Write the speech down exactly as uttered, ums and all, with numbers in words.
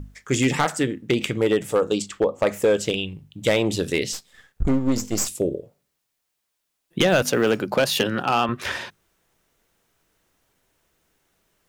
because you'd have to be committed for at least what, like thirteen games of this. Who is this for? Yeah, that's a really good question. Um,